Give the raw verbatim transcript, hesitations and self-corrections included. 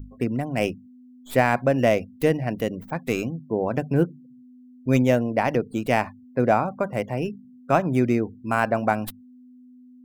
tiềm năng này ra bên lề trên hành trình phát triển của đất nước. Nguyên nhân đã được chỉ ra, từ đó có thể thấy có nhiều điều mà đồng bằng